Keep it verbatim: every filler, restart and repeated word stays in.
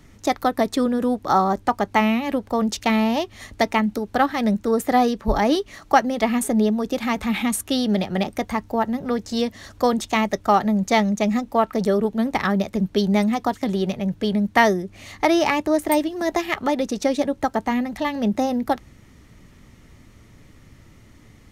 จัดกอดกระจูนรูปเอ่อตกตารูปโกนแก่แต่การตัวเพราะให้หนึ่งตัวใส่ผวยกอดมีรหัสเนียมวยที่ไทยทาฮัสกี้มันเนี่ยมันเนี่ยกระทากอดนั่งโดยเชียโกนแก่แต่กอดหนึ่งจังจังให้กอดกระโยรูปนั่งแต่เอาเนี่ยถึงปีนึงให้กอดกระลีเนี่ยหนึ่งปีหนึ่งตื่นอะไรไอตัวใส่วิ่งมือตาหักใบโดยจะเจอรูปตกตานั่งคลั่งเหม็นเต้นกอด